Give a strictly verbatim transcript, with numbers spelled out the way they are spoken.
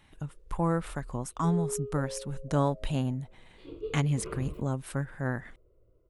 of poor Freckles almost burst with dull pain and his great love for her.